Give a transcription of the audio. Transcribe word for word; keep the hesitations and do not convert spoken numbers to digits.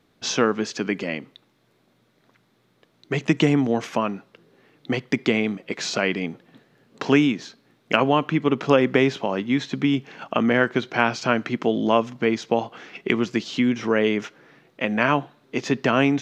service to the game. Make the game more fun. Make the game exciting. Please. I want people to play baseball. It used to be America's pastime. People loved baseball. It was the huge rave. And now it's a dying